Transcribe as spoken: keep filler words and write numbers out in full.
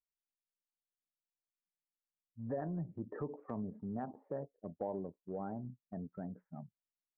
Then he took from his knapsack a bottle of wine and drank some.